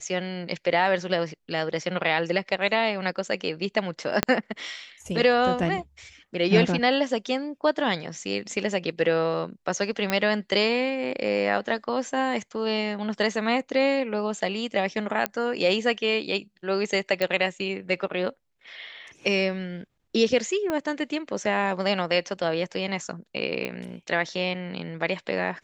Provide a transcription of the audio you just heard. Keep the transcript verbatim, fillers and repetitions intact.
duración esperada versus la, la duración real de las carreras es una cosa que dista mucho. Sí, Pero, total, eh, mira, la yo al verdad. final la saqué en cuatro años, sí, sí la saqué, pero pasó que primero entré eh, a otra cosa, estuve unos tres semestres, luego salí, trabajé un rato y ahí saqué, y ahí, luego hice esta carrera así de corrido. Em, y ejercí bastante tiempo, o sea, bueno, de hecho todavía estoy en eso. Em, trabajé en, en varias pegas